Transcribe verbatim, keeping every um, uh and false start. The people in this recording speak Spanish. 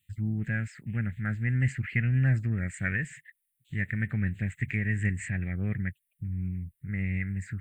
dudas, bueno, más bien me surgieron unas dudas, ¿sabes? Ya que me comentaste que eres del Salvador, me, mm, me, me,